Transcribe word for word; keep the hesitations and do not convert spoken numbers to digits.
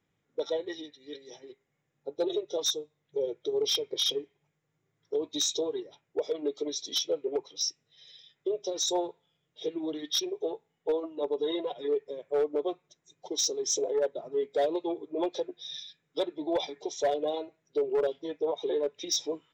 dhaqaalihiidu yar yahay haddana intaasoo doorasho gashay oo distory ah waxayna constitutional democracy intaasoo xil wareejin oo oo nabadayna oo nabad ku salaysan ayaa dhacday gaaladu nimankan qarbigu waxay ku faanaan dimuqraadiyadda wax la yiraahdo peaceful